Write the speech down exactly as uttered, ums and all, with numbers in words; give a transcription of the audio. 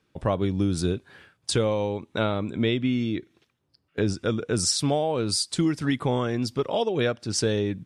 I'll probably lose it. So um, maybe as as small as two or three coins, but all the way up to say